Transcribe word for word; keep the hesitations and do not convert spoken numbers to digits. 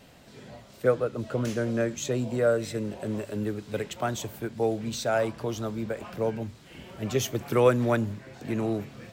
Felt that them coming down the outside of us and, and, and they, their expansive football, we say, causing a wee bit of problem. And just withdrawing one, you know,